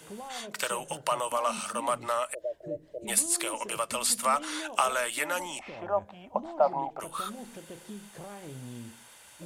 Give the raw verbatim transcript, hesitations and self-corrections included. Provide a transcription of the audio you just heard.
kterou opanovala hromadná městského obyvatelstva, ale je na ní široký odstavný pruh.